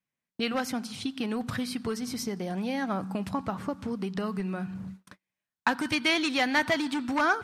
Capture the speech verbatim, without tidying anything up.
les lois scientifiques et nos présupposés sur ces dernières qu'on prend parfois pour des dogmes. À côté d'elle, il y a Nathalie Dubois,